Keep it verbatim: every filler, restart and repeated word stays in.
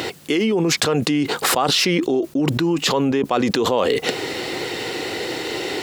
এই অনুষ্ঠানটি ফার্সি ও উর্দু ছন্দে পালিত হয়।